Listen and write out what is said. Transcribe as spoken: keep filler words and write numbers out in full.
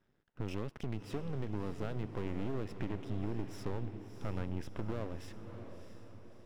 Жесткими темными глазами появилась перед ее лицом, она не испугалась.